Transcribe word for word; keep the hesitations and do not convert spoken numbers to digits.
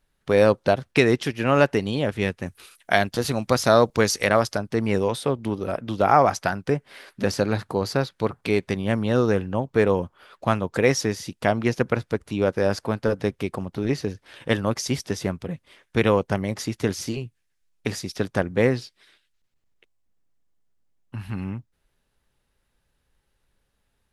puede adoptar, que de hecho yo no la tenía, fíjate. Antes en un pasado pues era bastante miedoso, duda- dudaba bastante de hacer las cosas porque tenía miedo del no, pero cuando creces y cambias de perspectiva te das cuenta de que, como tú dices, el no existe siempre, pero también existe el sí, existe el tal vez. Ujú,